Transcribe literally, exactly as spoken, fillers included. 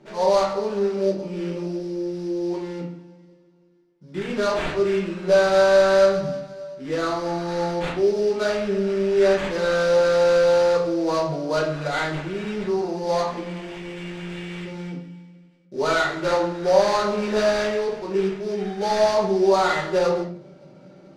المؤمنون بنصر الله ينصر من يشاء وهو العزيز الرحيم وعد الله لا يخلف الله وعده